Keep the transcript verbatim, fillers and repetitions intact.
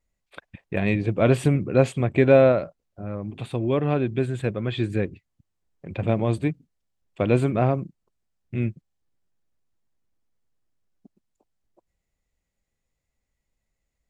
يعني تبقى رسم رسمة كده، آه، متصورها للبيزنس هيبقى ماشي ازاي. انت فاهم قصدي؟ فلازم اهم. مم.